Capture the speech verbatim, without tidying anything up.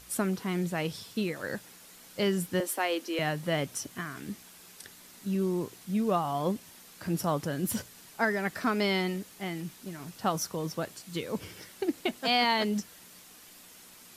sometimes I hear is this idea that um, you you all consultants are going to come in and, you know, tell schools what to do. And